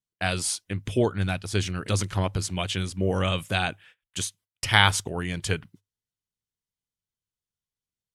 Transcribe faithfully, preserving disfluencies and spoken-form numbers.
as important in that decision, or it doesn't come up as much and is more of that just task oriented.